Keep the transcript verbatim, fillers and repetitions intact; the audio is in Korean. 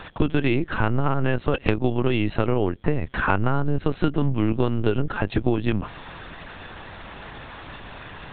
식구들이 가나안에서 애굽으로 이사를 올 때 가나안에서 쓰던 물건들은 가지고 오지 마.